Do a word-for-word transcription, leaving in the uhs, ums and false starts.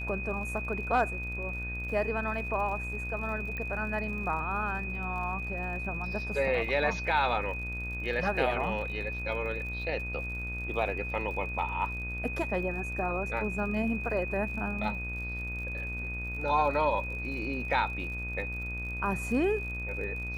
contano un sacco di cose, tipo che arrivano nei posti, scavano le buche per andare in bagno, che cioè, mi hanno detto sì, gliele scavano, gliele scavano, gliele scavano, certo, mi pare che fanno qual bah. E chi è che gliene scava, scusami, ah. il prete? Ah. No, no, i, i capi. Eh. Ah sì?